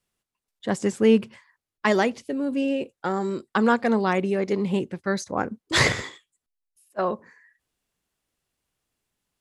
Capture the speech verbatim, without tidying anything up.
Justice League. I liked the movie. Um, I'm not going to lie to you. I didn't hate the first one. So